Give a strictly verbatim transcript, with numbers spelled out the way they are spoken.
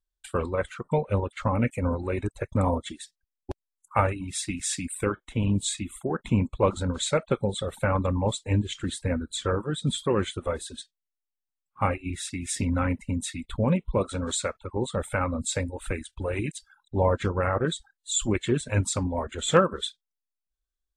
for electrical, electronic, and related technologies. I E C C thirteen C fourteen plugs and receptacles are found on most industry-standard servers and storage devices. I E C C nineteen C twenty plugs and receptacles are found on single-phase blades, larger routers, switches, and some larger servers.